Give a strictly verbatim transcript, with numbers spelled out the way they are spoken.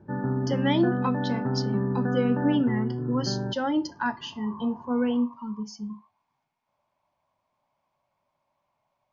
The main objective of the agreement was joint action in foreign policy.